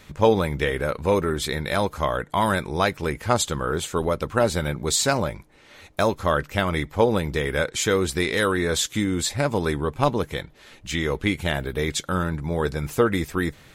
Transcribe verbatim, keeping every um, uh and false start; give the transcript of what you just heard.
Polling data, voters in Elkhart aren't likely customers for what the president was selling. Elkhart County polling data shows the area skews heavily Republican. G O P candidates earned more than thirty-three